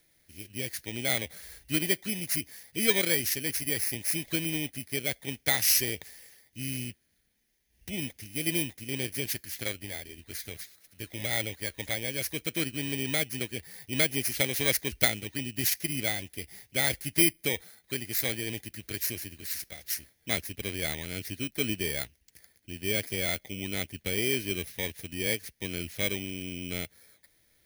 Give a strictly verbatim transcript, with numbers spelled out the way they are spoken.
di, di Expo Milano duemilaquindici, e io vorrei, se lei ci riesce in cinque minuti, che raccontasse i punti, gli elementi, le emergenze più straordinarie di questo decumano che accompagna gli ascoltatori. Quindi me ne immagino che immagino ci stanno solo ascoltando, quindi descriva anche da architetto quelli che sono gli elementi più preziosi di questi spazi. Ma ci proviamo. Innanzitutto l'idea l'idea che ha accomunato i paesi e lo sforzo di Expo nel fare un